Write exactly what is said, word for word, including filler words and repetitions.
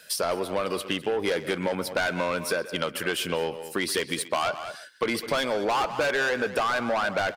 Stud was one of those people. He had good moments, bad moments at, you know, traditional free safety spot. But he's playing a lot better in the dime linebacker